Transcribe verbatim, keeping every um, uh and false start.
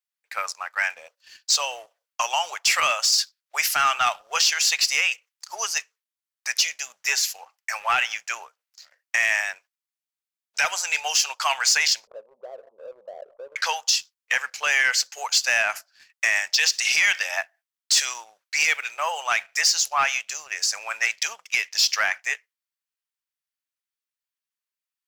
because my granddad. So along with trust, we found out, what's your sixty-eight? Who is it that you do this for, and why do you do it? And that was an emotional conversation. We got it from everybody. Every coach, every player, support staff, and just to hear that, to be able to know, like, this is why you do this. And when they do get distracted,